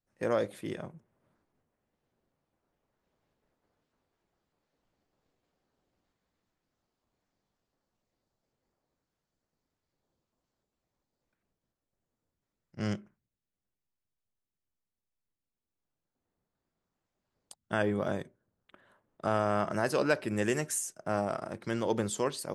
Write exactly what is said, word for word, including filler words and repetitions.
ايه رأيك فيه أو؟ مم. ايوه ايوه. آه انا عايز اقول لك ان لينكس آه كمنه اوبن سورس